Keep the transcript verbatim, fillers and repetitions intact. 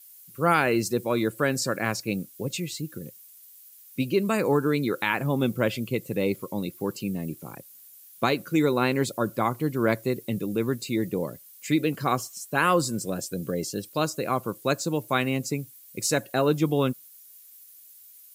surprised if all your friends start asking, what's your secret? Begin by ordering your at-home impression kit today for only fourteen ninety-five. Bite Clear aligners are doctor-directed and delivered to your door. Treatment costs thousands less than braces, plus they offer flexible financing, accept eligible and